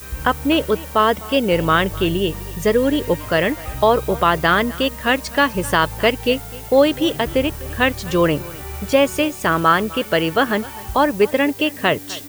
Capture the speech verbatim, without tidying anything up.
अपने उत्पाद के निर्माण के लिए जरूरी उपकरण और उपादान के खर्च का हिसाब करके कोई भी अतिरिक्त खर्च जोड़ें, जैसे सामान के परिवहन और वितरण के खर्च।